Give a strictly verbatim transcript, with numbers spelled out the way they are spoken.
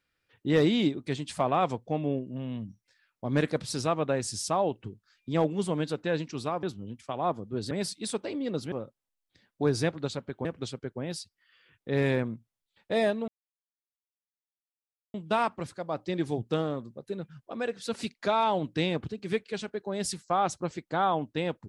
E aí, o que a gente falava, como um, o América precisava dar esse salto, em alguns momentos até a gente usava mesmo, a gente falava do exemplo, isso até em Minas mesmo, o exemplo da Chapecoense, da Chapecoense é, é, não, não dá para ficar batendo e voltando, batendo, o América precisa ficar um tempo, tem que ver o que a Chapecoense faz para ficar um tempo.